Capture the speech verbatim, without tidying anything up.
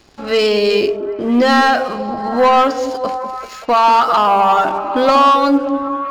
We never words for our long